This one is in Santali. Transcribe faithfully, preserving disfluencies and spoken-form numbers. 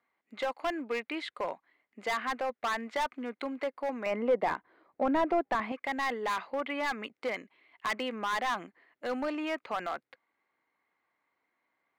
ᱡᱚᱠᱷᱚᱱ ᱵᱨᱤᱴᱤᱥ ᱠᱚ ᱡᱟᱦᱟᱸ ᱫᱚ ᱯᱟᱧᱡᱟᱵᱽ ᱧᱩᱛᱩᱢ ᱛᱮᱠᱚ ᱢᱮᱱ ᱞᱮᱫᱟ, ᱚᱱᱟ ᱫᱚ ᱛᱟᱦᱮᱸ ᱠᱟᱱᱟ ᱞᱟᱦᱳᱨ ᱨᱮᱭᱟᱜ ᱢᱤᱫᱴᱟᱝ ᱟᱹᱰᱤ ᱢᱟᱨᱟᱝ ᱟᱹᱢᱟᱹᱞᱤᱭᱟᱹ ᱛᱷᱚᱱᱚᱛ ᱾